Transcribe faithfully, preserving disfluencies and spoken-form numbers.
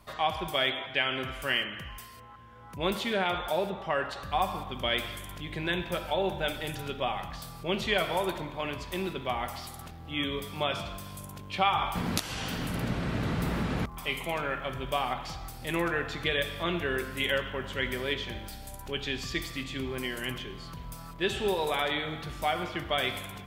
off the bike down to the frame. Once you have all the parts off of the bike, you can then put all of them into the box. Once you have all the components into the box, you must chop a corner of the box in order to get it under the airport's regulations, which is sixty-two linear inches. This will allow you to fly with your bike